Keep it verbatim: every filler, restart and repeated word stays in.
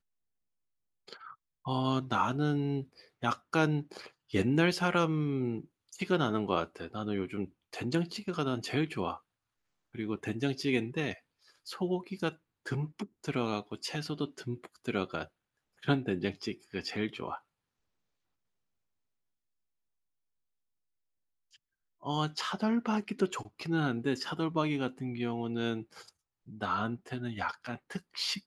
어 나는 약간 옛날 사람 티가 나는 것 같아. 나는 요즘 된장찌개가 난 제일 좋아. 그리고 된장찌개인데 소고기가 듬뿍 들어가고 채소도 듬뿍 들어간 그런 된장찌개가 제일 좋아. 어 차돌박이도 좋기는 한데 차돌박이 같은 경우는 나한테는 약간 특식